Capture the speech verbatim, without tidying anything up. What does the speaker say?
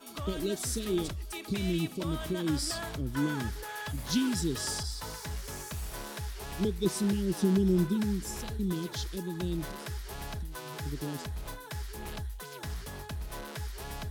but let's say it coming from a place of love. Jesus met the Samaritan woman, didn't say much other than